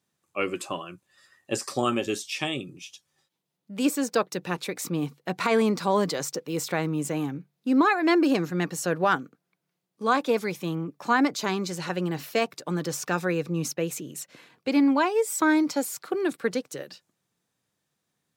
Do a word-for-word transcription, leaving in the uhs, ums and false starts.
over time as climate has changed. This is Doctor Patrick Smith, a paleontologist at the Australian Museum. You might remember him from episode one. Like everything, climate change is having an effect on the discovery of new species, but in ways scientists couldn't have predicted.